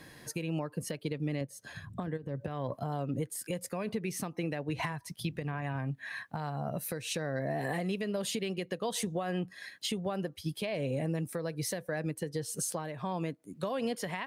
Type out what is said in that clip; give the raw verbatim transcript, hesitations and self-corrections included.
getting more consecutive minutes under their belt. Um, it's it's going to be something that we have to keep an eye on uh, for sure. And even though she didn't get the goal, she won she won the P K. And then for, like you said, for Edmonton to just slot it home, it going into half.